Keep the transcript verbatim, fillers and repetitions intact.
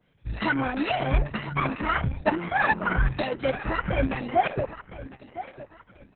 Come on in and have some fun. So just hop in and